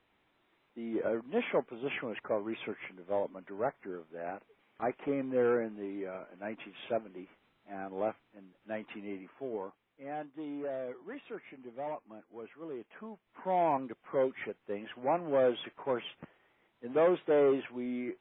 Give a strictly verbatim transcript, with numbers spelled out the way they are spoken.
the initial position was called Research and Development Director of that. I came there in the uh, in nineteen seventy and left in nineteen eighty-four. And the uh, research and development was really a two-pronged approach at things. One was, of course, in those days we